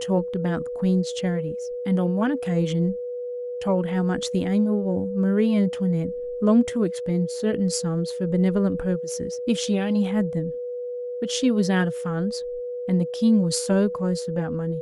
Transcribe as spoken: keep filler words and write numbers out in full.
talked about the Queen's charities, and on one occasion told how much the amiable Marie Antoinette longed to expend certain sums for benevolent purposes if she only had them. But she was out of funds, and the king was so close about money.